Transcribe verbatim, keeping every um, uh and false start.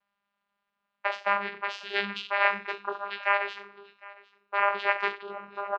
Estão impacientes para me comunicar as comunicar as